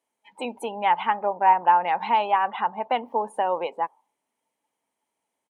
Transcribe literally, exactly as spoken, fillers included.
จริงๆเนี่ยทางโรงแรมเราเนี่ยพยายามทำให้เป็น full service อะ